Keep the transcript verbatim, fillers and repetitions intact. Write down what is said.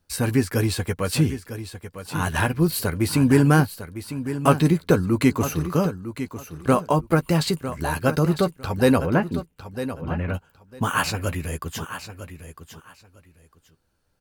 service गरिसकेपछि गरिसकेपछि आधारभूत सर्भिसिङ बिलमा सर्भिसिङ बिलमा अतिरिक्त लुकेको शुल्क लुकेको शुल्क र अप्रत्याशित लागतहरू त थप्दैन होला नि थप्दैन होला भनेर म आशा गरिरहेको छु आशा गरिरहेको छु आशा गरिरहेको छु